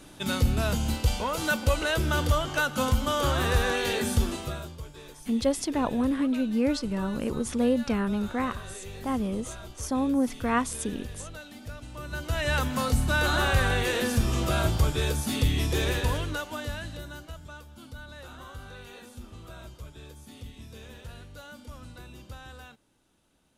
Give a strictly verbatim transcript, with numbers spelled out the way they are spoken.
And just about one hundred years ago, it was laid down in grass, that is, sown with grass seeds.